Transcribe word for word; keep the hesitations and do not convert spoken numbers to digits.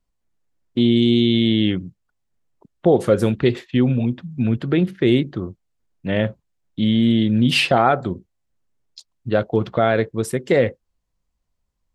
e, pô, fazer um perfil muito, muito bem feito, né? E nichado, de acordo com a área que você quer.